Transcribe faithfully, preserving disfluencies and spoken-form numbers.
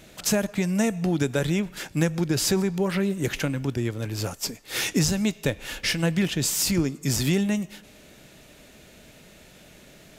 В церкві не буде дарів, не буде сили Божої, якщо не буде євангелізації. І замітьте, що найбільше зцілень і звільнень